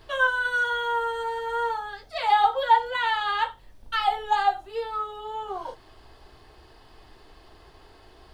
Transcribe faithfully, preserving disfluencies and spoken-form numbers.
เจลเพื่อนรัก I love you